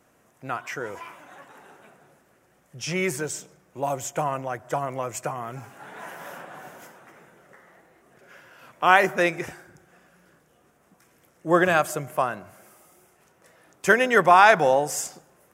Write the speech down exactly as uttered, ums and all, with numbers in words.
Not true. Jesus loves Don like Don loves Don. I think we're going to have some fun. Turn in your Bibles